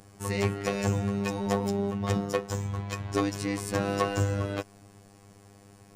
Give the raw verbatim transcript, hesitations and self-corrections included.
से करूं मां तुझ सा।